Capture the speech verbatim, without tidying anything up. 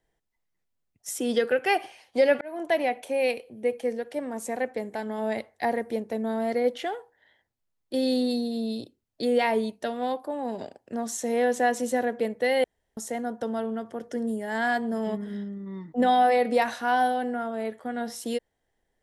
Sí, yo creo que yo le preguntaría que, de qué es lo que más se arrepienta no haber, arrepiente no haber hecho y, y de ahí tomo como, no sé, o sea, si se arrepiente de, no sé, no tomar una oportunidad, no, Mm, no haber viajado, no haber conocido.